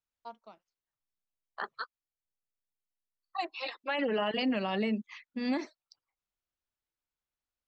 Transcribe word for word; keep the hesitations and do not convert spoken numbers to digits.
ทอดก่อนไม่ไม่หนูล้อเล่นหนูล้อเล่นอืม